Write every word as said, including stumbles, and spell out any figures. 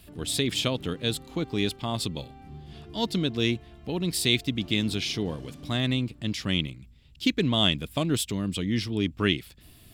or safe shelter as quickly as possible. Ultimately, boating safety begins ashore with planning and training. Keep in mind that thunderstorms are usually brief,